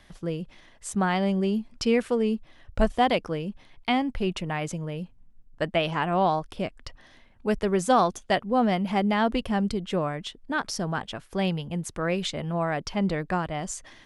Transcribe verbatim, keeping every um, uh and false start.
smilingly, tearfully, pathetically, and patronizingly. But they had all kicked, with the result that woman had now become to George not so much a flaming inspiration or a tender goddess,